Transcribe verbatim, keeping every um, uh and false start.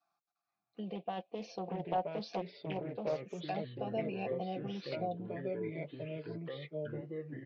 El debate sobre datos ciertos está todavía en evolución.